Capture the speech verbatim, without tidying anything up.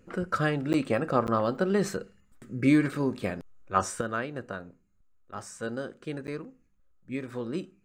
kindly කියන කරුණාවන්ත ලෙස. beautiful කියන්නේ ලස්සනයි නැතනම් ලස්සන කියන තේරුම. beautifully